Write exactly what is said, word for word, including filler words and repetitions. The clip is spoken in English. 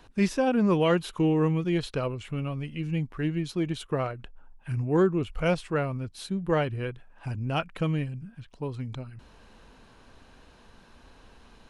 They sat in the large schoolroom of the establishment on the evening previously described, and word was passed round that Sue Bridehead had not come in at closing time.